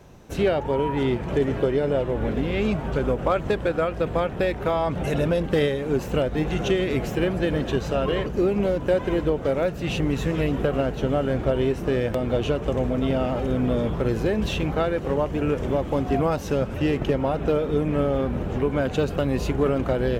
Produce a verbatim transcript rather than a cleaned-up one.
Apărării teritoriale a României, pe de-o parte, pe de altă parte, ca elemente strategice extrem de necesare în teatrele de operații și misiunile internaționale în care este angajată România în prezent și în care probabil va continua să fie chemată în lumea aceasta nesigură în care